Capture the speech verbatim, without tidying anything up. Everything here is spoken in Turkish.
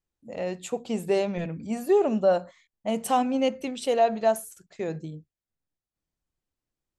E, çok izleyemiyorum. İzliyorum da hani tahmin ettiğim şeyler biraz sıkıyor diyeyim.